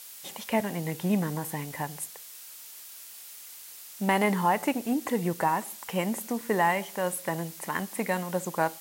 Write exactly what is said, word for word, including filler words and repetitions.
Leichtigkeit und Energiemama sein kannst. Meinen heutigen Interviewgast kennst du vielleicht aus deinen zwanzigern oder sogar